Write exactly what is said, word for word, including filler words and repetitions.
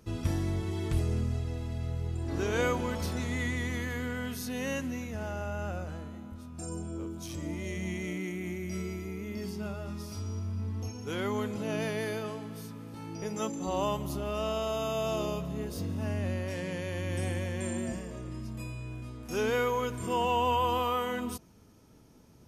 There were tears in the eyes of Jesus. There were nails in the palms of his hands. There were thorns